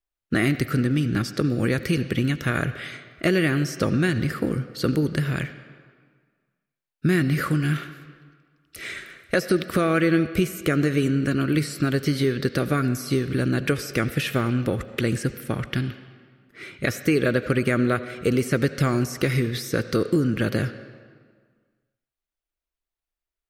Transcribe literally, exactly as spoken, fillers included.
när jag inte kunde minnas de år jag tillbringat här eller ens de människor som bodde här. Människorna. Jag stod kvar i den piskande vinden och lyssnade till ljudet av vagnshjulen när droskan försvann bort längs uppfarten. Jag stirrade på det gamla elisabetanska huset och undrade: